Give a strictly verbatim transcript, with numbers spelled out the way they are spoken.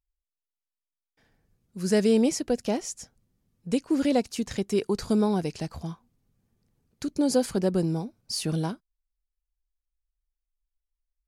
Vous avez aimé ce podcast ? Découvrez l'actu traitée autrement avec La Croix. Toutes nos offres d'abonnement sur la